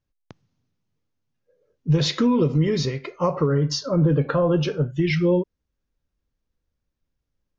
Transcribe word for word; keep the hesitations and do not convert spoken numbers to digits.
The School of Music operates under the College of Visual